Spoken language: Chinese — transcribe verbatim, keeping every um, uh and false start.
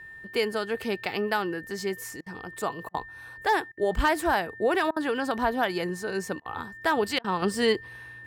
电之后就可以感应到你的这些磁场的状况。但我拍出来，我有点忘记我那时候拍出来的颜色是什么啦，但我记得好像是